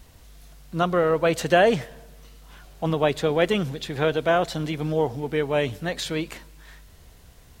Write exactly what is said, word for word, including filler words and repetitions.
A number are away today, on the way to a wedding, which we've heard about, and even more will be away next week.